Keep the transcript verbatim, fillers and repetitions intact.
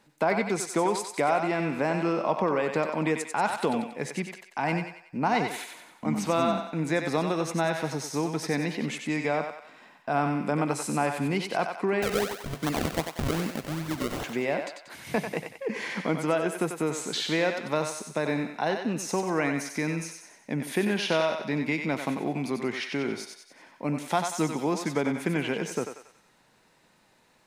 Da gibt es Ghost, Guardian, Vandal, Operator und jetzt Achtung, es gibt ein Knife. Und zwar ein sehr besonderes Knife, was es so bisher nicht im Spiel gab. Ähm, wenn man das Knife nicht upgradet, hat man einfach ein riesiges Schwert. Und zwar ist das das Schwert, was bei den alten Sovereign-Skins im Finisher den Gegner von oben so durchstößt. Und fast so groß wie bei dem Finisher ist das.